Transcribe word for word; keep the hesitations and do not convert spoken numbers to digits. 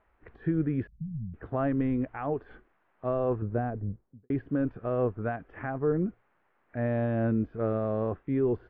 to the climbing out of that basement of that tavern, and uh, feels